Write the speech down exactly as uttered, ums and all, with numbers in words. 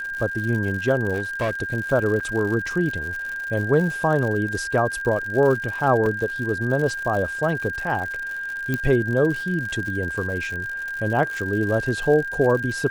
but the Union generals thought the Confederates were retreating, and when finally the scouts brought word to Howard that he was menaced by a flank attack, he paid no heed to the information, and actually let his whole corps be